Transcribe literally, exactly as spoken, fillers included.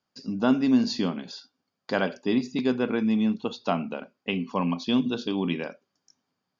dan dimensiones, características de rendimiento estándar e información de seguridad.